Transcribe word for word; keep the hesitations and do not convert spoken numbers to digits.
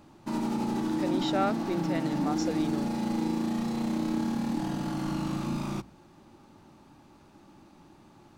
Kanisha, Quinten, and Marcelino.